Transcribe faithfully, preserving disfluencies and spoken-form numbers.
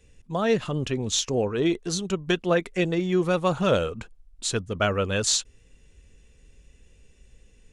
"My hunting story isn't a bit like any you've ever heard," said the Baroness.